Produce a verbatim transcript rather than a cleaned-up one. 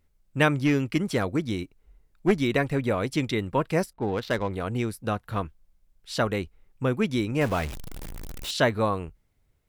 Nam Dương kính chào quý vị. Quý vị đang theo dõi chương trình podcast của Sài Gòn Nhỏ News chấm com. Sau đây, mời quý vị nghe bài Sài Gòn